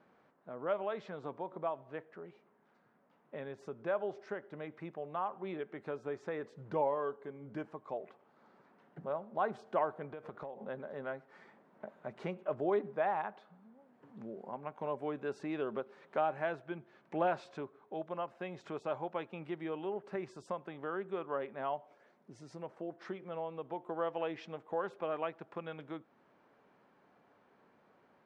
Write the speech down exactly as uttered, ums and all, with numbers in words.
Uh, Revelation is a book about victory. And it's the devil's trick to make people not read it because they say it's dark and difficult. Well, life's dark and difficult, and, and I, I can't avoid that. Well, I'm not going to avoid this either, but God has been blessed to open up things to us. I hope I can give you a little taste of something very good right now. This isn't a full treatment on the book of Revelation, of course, but I'd like to put in a good